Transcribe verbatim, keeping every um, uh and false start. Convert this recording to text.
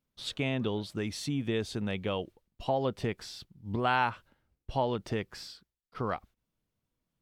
scandals, they see this and they go, politics, blah, politics, corrupt.